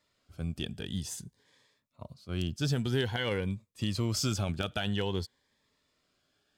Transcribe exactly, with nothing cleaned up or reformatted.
分点的意思。好，所以之前不是还有人提出市场比较担忧的，